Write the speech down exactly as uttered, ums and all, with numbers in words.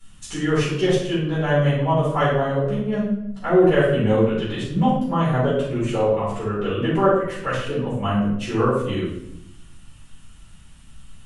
To your suggestion that I may modify my opinion, I would have you know that it is not my habit to do so after a deliberate expression of my mature view.